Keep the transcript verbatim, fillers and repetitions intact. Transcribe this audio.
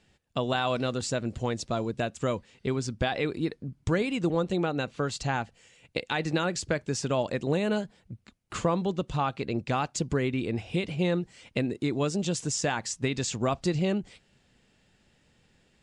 allow another seven points by with that throw. It was a bad it, it, Brady. The one thing about in that first half, it, I did not expect this at all. Atlanta crumbled the pocket and got to Brady and hit him, and it wasn't just the sacks. They disrupted him.